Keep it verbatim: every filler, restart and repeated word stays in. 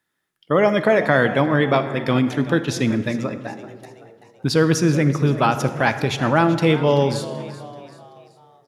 Throw it on the credit card. Don't worry about like going through purchasing and things like that. The services include lots of practitioner roundtables,